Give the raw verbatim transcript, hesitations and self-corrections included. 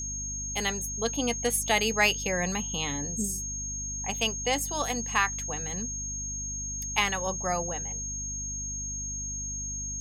and I'm looking at this study right here in my hands, mm-hmm. I think this will impact women and it will grow women.